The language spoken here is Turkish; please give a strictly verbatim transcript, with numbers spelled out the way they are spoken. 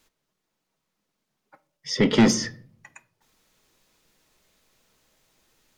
sekiz